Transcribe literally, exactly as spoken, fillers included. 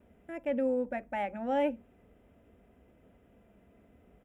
หน้าแกดูแปลกๆนะเว้ย